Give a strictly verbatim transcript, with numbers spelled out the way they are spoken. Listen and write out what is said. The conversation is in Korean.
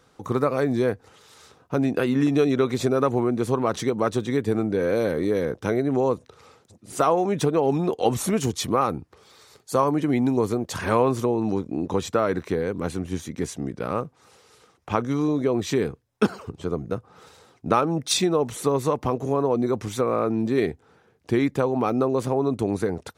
그러다가 이제 한 일, 이 년 이렇게 지나다 보면 이제 서로 맞추게, 맞춰지게 되는데, 예, 당연히 뭐, 싸움이 전혀 없, 없으면 좋지만, 싸움이 좀 있는 것은 자연스러운 것이다. 이렇게 말씀드릴 수 있겠습니다. 박유경 씨, 죄송합니다. 남친 없어서 방콕하는 언니가 불쌍한지 데이트하고 만난 거 사오는 동생,